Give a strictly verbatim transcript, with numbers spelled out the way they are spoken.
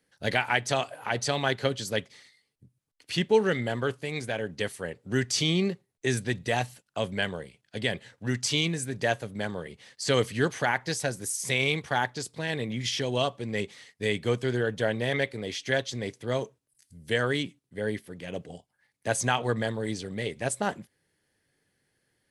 Like I, I tell, I tell my coaches, like, people remember things that are different. Routine is the death of memory. Again, routine is the death of memory. So if your practice has the same practice plan and you show up and they, they go through their dynamic and they stretch and they throw, very, very forgettable. That's not where memories are made. That's not